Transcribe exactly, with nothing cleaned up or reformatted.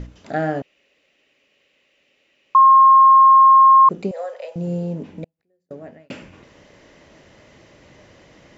uh, putting on any necklace or what, right?